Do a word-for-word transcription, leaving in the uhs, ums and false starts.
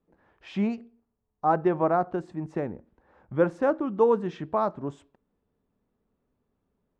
și adevărată sfințenie. Versetul douăzeci și patru